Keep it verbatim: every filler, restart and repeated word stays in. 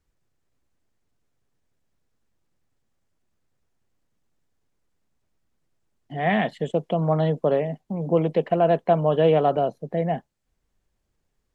হ্যাঁ, সেসব তো মনেই পড়ে। গলিতে খেলার একটা মজাই আলাদা আছে, তাই না?